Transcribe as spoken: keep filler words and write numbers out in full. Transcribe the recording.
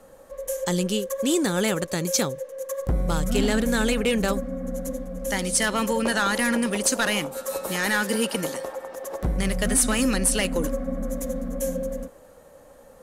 അല്ലെങ്കിൽ നീ നാളെ അവിടെ തനിച്ചാവും. ബാക്കി എല്ലാവരും നാളെ ഇവിടെ ഉണ്ടാവും. തനിച്ചാവാൻ പോകുന്നത് ആരാണെന്ന് വിളിച്ചു പറയാൻ ഞാൻ ആഗ്രഹിക്കുന്നില്ല. നിനക്കത് സ്വയം മനസ്സിലായിക്കോളും.